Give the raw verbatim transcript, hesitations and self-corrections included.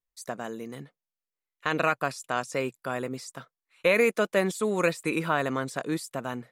ystävällinen. Hän rakastaa seikkailemista, eritoten suuresti ihailemansa ystävän